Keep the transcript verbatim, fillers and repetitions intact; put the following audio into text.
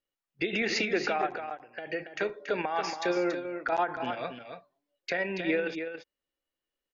Did you see the garden that it took the master gardener ten years